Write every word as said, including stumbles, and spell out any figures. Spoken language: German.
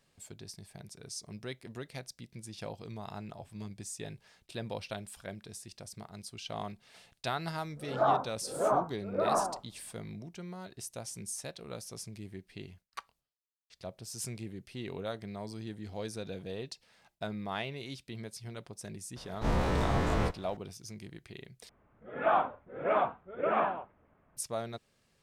für Disney-Fans ist. Und Brick, Brickheads bieten sich ja auch immer an, auch wenn man ein bisschen Klemmbaustein fremd ist, sich das mal anzuschauen. Dann haben wir hier das Vogelnest. Ich vermute mal, ist das ein Set oder ist das ein G W P? Ich glaube, das ist ein G W P, oder? Genauso hier wie Häuser der Welt. Äh, meine ich, bin ich mir jetzt nicht hundertprozentig sicher, aber ich glaube, das ist ein G W P. zweihundert